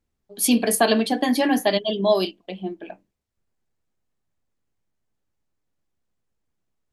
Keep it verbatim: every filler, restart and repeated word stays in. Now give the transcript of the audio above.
sin prestarle mucha atención o estar en el móvil, por ejemplo.